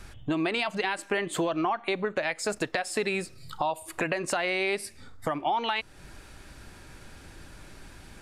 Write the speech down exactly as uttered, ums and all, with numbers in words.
Now, many of the aspirants who are not able to access the test series of Credence I A S from online